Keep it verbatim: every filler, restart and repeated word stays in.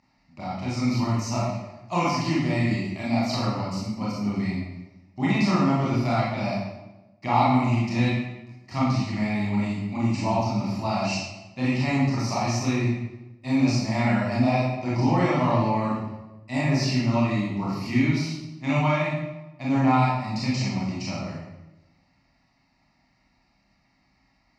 Baptisms were in some, oh, it's a cute baby, and that's sort of what's, what's moving. We need to remember the fact that God, when he did come to humanity, when he, when he dwelt in the flesh, that he came precisely in this manner, and that the glory of our Lord and his humility were fused in a way, and they're not in tension with each other.